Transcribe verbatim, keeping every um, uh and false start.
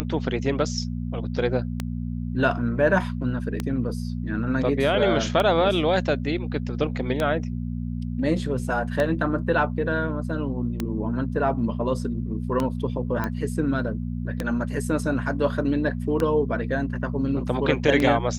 انتوا فرقتين بس ولا كنتوا تلاتة؟ لا امبارح كنا فرقتين بس، يعني انا طب جيت يعني مش في فارقة بقى بس. الوقت قد ايه، ممكن تفضلوا مكملين عادي. ماشي، بس هتخيل انت عمال تلعب كده مثلا و- وعمال تلعب ما خلاص الفورة مفتوحة وكده، هتحس بملل. لكن لما تحس مثلا ان حد واخد منك فورة وبعد كده انت هتاخد منه انت الفورة ممكن ترجع التانية. مثلا